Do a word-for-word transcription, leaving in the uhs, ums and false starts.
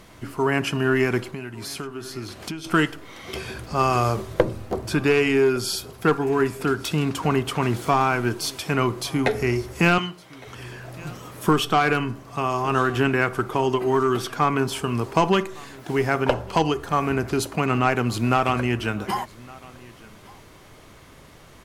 For Rancho Murieta Community Services District. Uh, today is February thirteenth, twenty twenty-five. It's ten oh two a m First item uh, on our agenda after call to order is comments from the public. Do we have any public comment at this point on items not on the agenda?